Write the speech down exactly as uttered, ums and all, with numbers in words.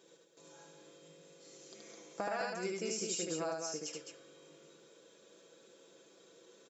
парад две тысячи двадцать